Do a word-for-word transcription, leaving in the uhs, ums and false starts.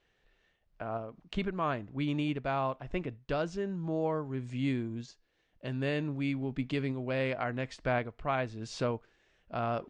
Uh, keep in mind, we need about, I think, a dozen more reviews, and then we will be giving away our next bag of prizes. So uh,